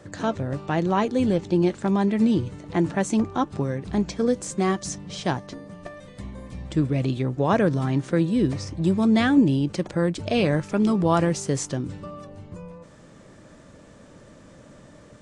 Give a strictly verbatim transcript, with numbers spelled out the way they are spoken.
Cover by lightly lifting it from underneath and pressing upward until it snaps shut. To ready your water line for use, you will now need to purge air from the water system.